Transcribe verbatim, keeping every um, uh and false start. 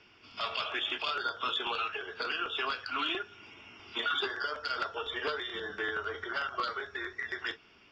a participar de la próxima reunión. Esta vez no se va a excluir y no se descarta la posibilidad de, de recrear nuevamente el M.